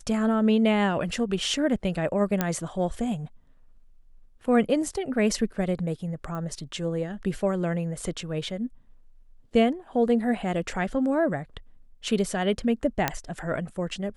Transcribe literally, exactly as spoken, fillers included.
down on me now, and she'll be sure to think I organized the whole thing. For an instant, Grace regretted making the promise to Julia before learning the situation. Then, holding her head a trifle more erect, she decided to make the best of her unfortunate